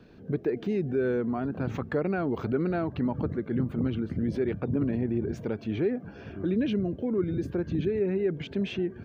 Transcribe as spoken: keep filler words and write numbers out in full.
بالتأكيد معناتها فكرنا وخدمنا، وكما قلت لك اليوم في المجلس الوزاري قدمنا هذه الاستراتيجية اللي نجم نقولوا الاستراتيجية هي باش تمشي